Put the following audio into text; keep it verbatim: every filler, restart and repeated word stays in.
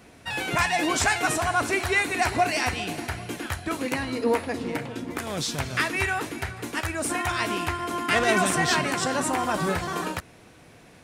Cadê o Chaka Salama Sinjig da Koreani? Tu bilhão e o cachê. Nossa. Amiro, Amiro Semari. Amiro Semari, Chaka Salama.